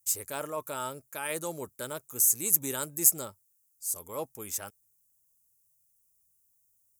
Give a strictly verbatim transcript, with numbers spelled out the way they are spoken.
सुशेकार लोकांक कायदो मोडटना कसलीच भिरांत दिसना. सगळो पयशां